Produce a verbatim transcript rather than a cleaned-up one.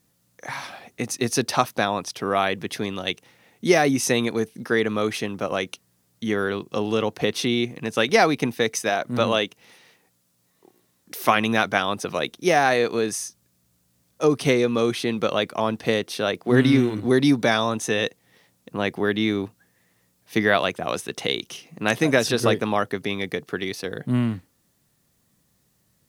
it's it's a tough balance to ride between like, yeah, you sang it with great emotion, but like you're a little pitchy, and it's like, yeah, we can fix that. Mm-hmm. But like finding that balance of like, yeah, it was okay emotion, but like on pitch, like where mm. do you where do you balance it, and like where do you figure out like that was the take? And I think that's, that's just great. Like the mark of being a good producer. Mm.